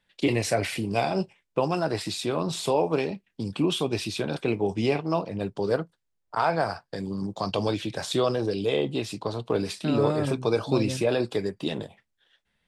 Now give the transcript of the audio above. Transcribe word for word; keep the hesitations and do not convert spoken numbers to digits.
quienes al final toman la decisión sobre incluso decisiones que el gobierno en el poder haga en cuanto a modificaciones de leyes y cosas por el estilo, es Ah, el poder muy bien. judicial el que detiene.